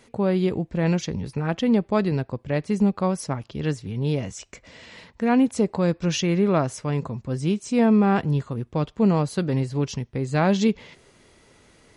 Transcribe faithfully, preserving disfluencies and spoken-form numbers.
koje je u prenošenju značenja podjednako precizno kao svaki razvijeni jezik. Granice koje je proširila svojim kompozicijama, njihovi potpuno osobeni zvučni pejzaži,